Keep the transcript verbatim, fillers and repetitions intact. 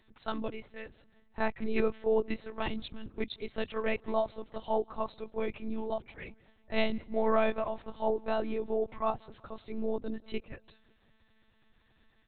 Somebody says, how can you afford this arrangement, which is a direct loss of the whole cost of working your lottery, and, moreover, of the whole value of all prices costing more than a ticket?